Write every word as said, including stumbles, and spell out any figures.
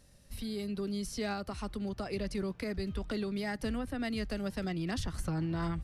في إندونيسيا تحطم طائرة ركاب تقل مئة وثمانية وثمانين شخصا.